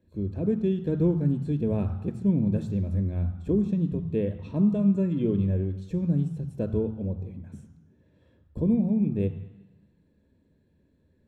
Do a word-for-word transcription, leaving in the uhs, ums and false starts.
食べていいかどうかについては結論を出していませんが、消費者にとって判断材料になる貴重な一冊だと思っています。この本で